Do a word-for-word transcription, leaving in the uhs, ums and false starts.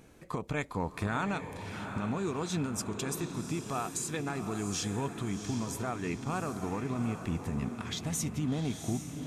Preko okeana, na moju rođendansku čestitku tipa sve najbolje u životu i puno zdravlja i para, odgovorila mi je pitanjem: a šta si ti meni kup...